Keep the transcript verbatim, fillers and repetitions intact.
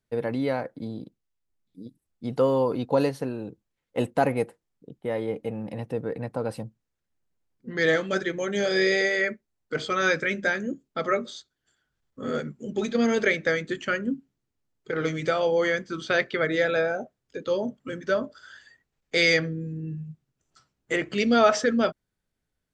celebraría y, y, y todo, y cuál es el, el target que hay en, en este, en esta ocasión. Mira, es un matrimonio de personas de treinta años, aprox. Eh, un poquito menos de treinta, veintiocho años. Pero los invitados, obviamente, tú sabes que varía la edad de todos los invitados. Eh, el clima va a ser más